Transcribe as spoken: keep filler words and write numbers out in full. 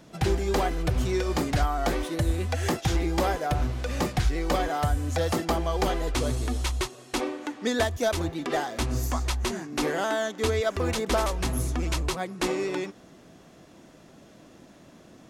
Do the one who kill me now. She, she what on, she what on. Says she mama wanna twerk it. Me like your booty dance. Girl, the way your booty bounce. When you want them.